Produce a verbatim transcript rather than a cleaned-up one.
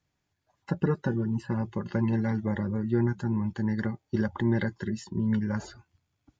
Está protagonizada por Daniela Alvarado, Jonathan Montenegro y la primera actriz Mimi Lazo.